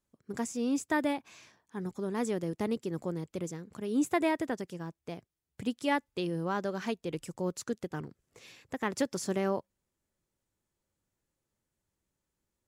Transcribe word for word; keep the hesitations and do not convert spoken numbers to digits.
昔インスタであのこのラジオで歌日記のコーナーやってるじゃん。これインスタでやってた時があって、プリキュアっていうワードが入ってる曲を作ってたの。だからちょっとそれを